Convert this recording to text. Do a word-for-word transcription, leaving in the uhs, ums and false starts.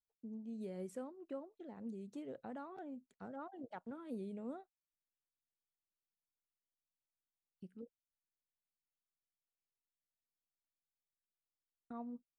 Đi về sớm trốn chứ làm gì, chứ ở đó ở đó gặp nó hay gì nữa. Thiệt luôn. Không,